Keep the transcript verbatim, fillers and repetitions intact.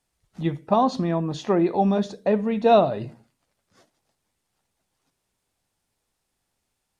You've passed me on the street almost every day.